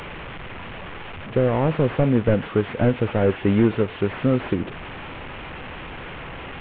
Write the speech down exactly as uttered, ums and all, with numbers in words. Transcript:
There are also some events which emphasize the use of the snowsuit.